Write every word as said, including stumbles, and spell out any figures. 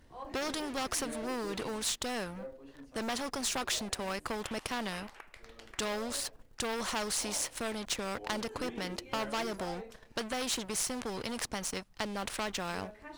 Building blocks of wood or stone, the metal construction toy called Meccano, dolls, doll houses, furniture and equipment are viable, but they should be simple, inexpensive and not fragile.